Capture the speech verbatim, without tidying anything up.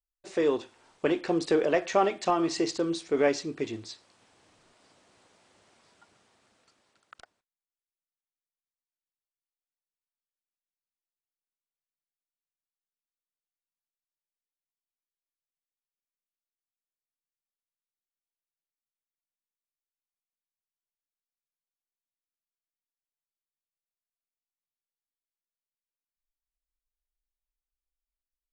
field when it comes to electronic timing systems for racing pigeons.